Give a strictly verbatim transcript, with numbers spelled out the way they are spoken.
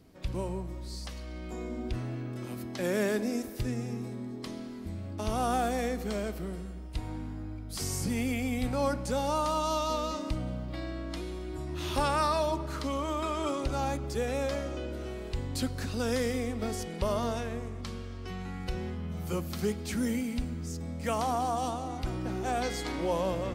Boast of anything I've ever seen or done. How could I dare to claim as mine the victories God has won?